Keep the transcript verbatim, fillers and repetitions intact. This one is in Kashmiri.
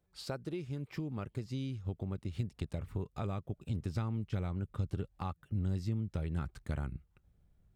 صدر ہند چھُ مرکزی حکومت ہند کہِ طرفہٕ علاقُک انتظام چلاونہٕ خٲطرٕ اکھ نٲظِم تعینات کران۔